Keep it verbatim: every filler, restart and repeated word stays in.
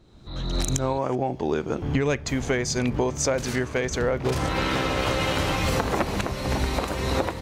No, I won't believe it. You're like Two-Face and both sides of your face are ugly.